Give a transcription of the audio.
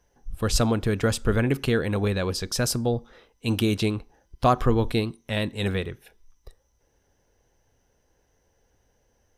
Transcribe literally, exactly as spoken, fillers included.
for someone to address preventative care in a way that was accessible, engaging, thought-provoking, and innovative.